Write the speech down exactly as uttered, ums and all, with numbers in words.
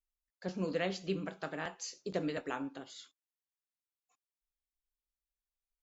que es nodreix d'invertebrats i també de plantes.